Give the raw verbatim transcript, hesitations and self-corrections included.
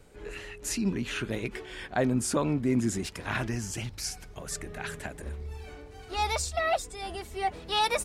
Ziemlich schräg. Einen Song, den sie sich gerade selbst ausgedacht hatte. Jedes schlechte Gefühl, jedes